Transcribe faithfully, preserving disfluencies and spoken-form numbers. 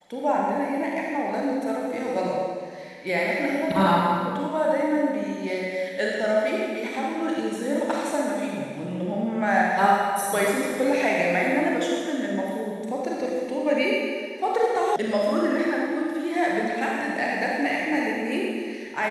الخطوبة عندنا هنا إحنا والله بنتصرّف فيها غلط، يعني إحنا هنا في وقت آه. الخطوبة دايمًا بي الطرفين بيحاولوا يظهروا أحسن ما فيهم، وإن هُم آه، صح. كويسين في كل حاجة، مع إن أنا باشوف إن المفروض فترة الخطوبة دي فترة تعارُف، المفروض إن إحنا نكون فيها بنحدد أهدافنا إحنا الاتنين